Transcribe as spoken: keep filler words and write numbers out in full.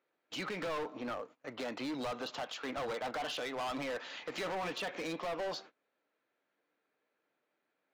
You can go, you know, again, do you love this touchscreen? Oh, wait, I've got to show you while I'm here. If you ever want to check the ink levels,